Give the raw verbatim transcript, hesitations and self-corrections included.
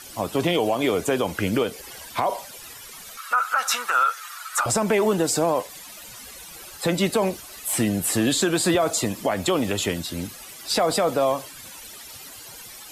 哦，昨天有网友有这种评论。好，那赖清德早上被问的时候，陈吉仲请辞是不是要请挽救你的选情？笑笑的哦。